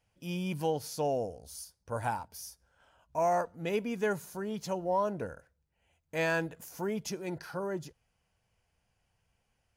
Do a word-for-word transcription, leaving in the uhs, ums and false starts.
evil souls, perhaps. Or maybe they're free to wander and free to encourage